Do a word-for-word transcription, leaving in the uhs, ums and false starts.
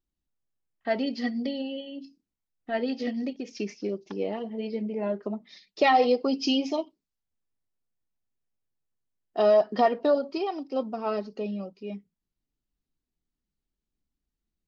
हरी झंडी। हरी झंडी किस चीज की होती है यार? हरी झंडी लाल कमल। क्या है ये, कोई चीज है? अ, घर पे होती है मतलब बाहर कहीं होती है?